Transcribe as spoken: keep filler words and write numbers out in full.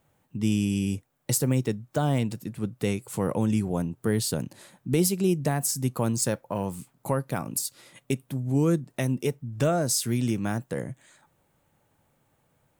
the estimated time that it would take for only one person. Basically, that's the concept of core counts. It would and it does really matter.